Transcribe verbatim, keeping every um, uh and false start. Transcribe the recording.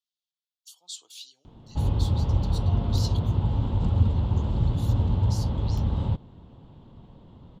François Fillon défend son stéthoscope circulaire.